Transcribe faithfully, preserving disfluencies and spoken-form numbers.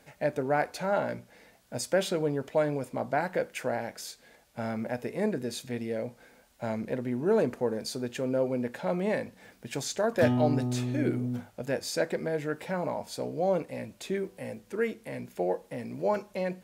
at the right time, especially when you're playing with my backup tracks um, at the end of this video. Um, it'll be really important so that you'll know when to come in. But you'll start that on the two of that second measure count off. So one and two and three and four and one and